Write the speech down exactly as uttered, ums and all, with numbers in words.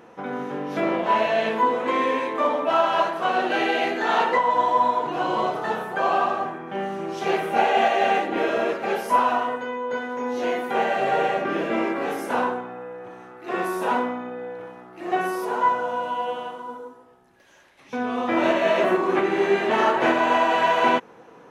J'aurais voulu combattre les dragons d'autrefois. J'ai fait mieux que ça. J'ai fait mieux que ça. Que ça. Que ça. J'aurais voulu la paix.